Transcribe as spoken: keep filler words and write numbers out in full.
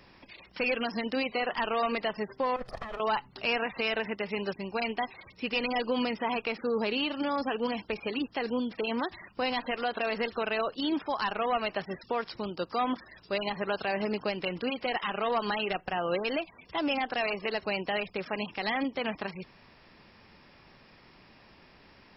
Seguirnos en Twitter, arroba Metasports, arroba R C R setecientos cincuenta. Si tienen algún mensaje que sugerirnos, algún especialista, algún tema, pueden hacerlo a través del correo info arroba metasports punto com. Pueden hacerlo a través de mi cuenta en Twitter, arroba Mayra Prado L. También a través de la cuenta de Stephanie Escalante, nuestra asistente.